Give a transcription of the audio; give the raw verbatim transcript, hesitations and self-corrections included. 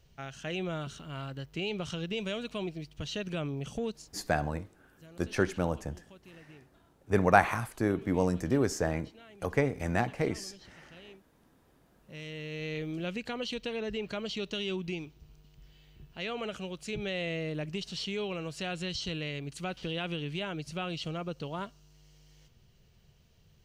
החיים הדתיים והחרדים, והיום זה כבר מתפשט גם מחוץ. His family, the church militant. Then what I have to be willing to do is saying, okay, in that case. להביא כמה שיותר ילדים, כמה שיותר יהודים. היום אנחנו רוצים להקדיש את השיעור לנושא הזה של מצוות פריה ורבייה, המצווה הראשונה בתורה.